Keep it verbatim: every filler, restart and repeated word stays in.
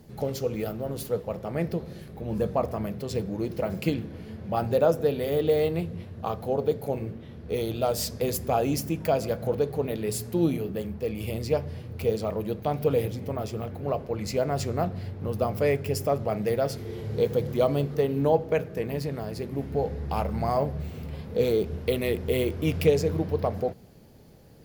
consolidando a nuestro departamento como un departamento seguro y tranquilo. Banderas del E L N, acorde con eh, las estadísticas y acorde con el estudio de inteligencia que desarrolló tanto el Ejército Nacional como la Policía Nacional, nos dan fe de que estas banderas efectivamente no pertenecen a ese grupo armado eh, en el, eh, y que ese grupo tampoco